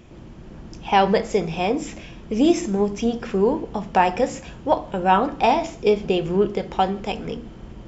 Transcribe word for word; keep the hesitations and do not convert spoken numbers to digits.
Helmets in hands, this motley crew of bikers walked around as if they ruled the polytechnic